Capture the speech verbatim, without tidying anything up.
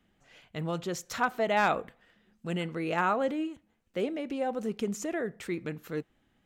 and will just tough it out, when in reality, they may be able to consider treatment for